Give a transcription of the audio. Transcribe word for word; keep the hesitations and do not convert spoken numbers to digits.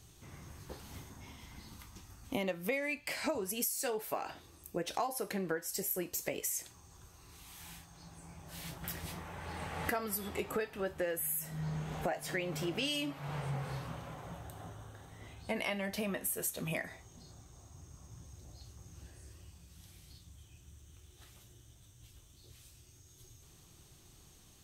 And a very cozy sofa, which also converts to sleep space. Comes equipped with this flat screen T V, an entertainment system here.